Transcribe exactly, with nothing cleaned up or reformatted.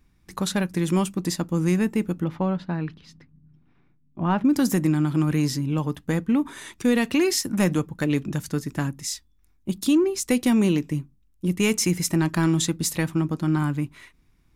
χαρακτηρισμός που της αποδίδεται η πεπλοφόρος άλκιστη. Ο Άδμητος δεν την αναγνωρίζει λόγω του πέπλου και ο Ηρακλής δεν του αποκαλύπτει την ταυτότητά της. Εκείνη στέκει αμίλητη, γιατί έτσι ήθιστε να κάνουν όσοι επιστρέφουν από τον Άδη.